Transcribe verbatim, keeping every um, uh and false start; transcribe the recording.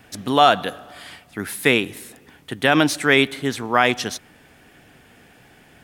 blood through faith to demonstrate his righteousness.